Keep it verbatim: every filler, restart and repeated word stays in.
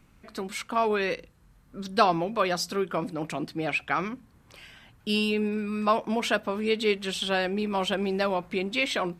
w szkoły w domu, bo ja z trójką wnucząt mieszkam i mo- muszę powiedzieć, że mimo, że minęło pięćdziesiąt